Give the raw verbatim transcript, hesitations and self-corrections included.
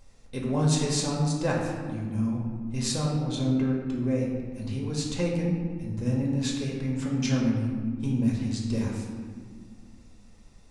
It was his son's death, you know. His son was under duress, and he was taken, and then in escaping from Germany, he met his death.